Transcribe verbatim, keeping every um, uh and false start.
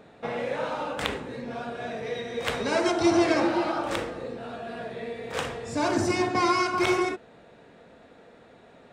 कीजिएगा सर से